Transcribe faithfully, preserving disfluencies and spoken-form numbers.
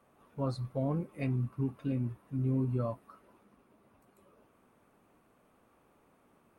was born in Brooklyn, New York.